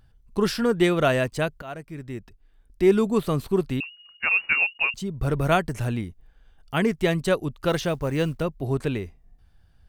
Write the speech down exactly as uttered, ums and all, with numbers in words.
कृष्णदेवरायाच्या कारकिर्दीत तेलुगू संस्कृती ची भरभराट झाली आणि त्यांच्या उत्कर्षापर्यंत पोहोचले.